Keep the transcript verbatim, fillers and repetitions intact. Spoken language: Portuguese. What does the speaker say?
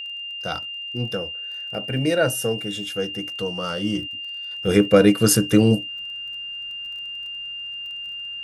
Tá. Então, a primeira ação que a gente vai ter que tomar aí, eu reparei que você tem um